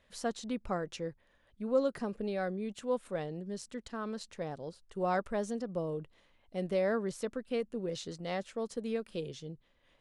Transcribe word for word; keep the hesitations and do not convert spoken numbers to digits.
such a departure, you will accompany our mutual friend, Mister Thomas Traddles, to our present abode, and there reciprocate the wishes natural to the occasion,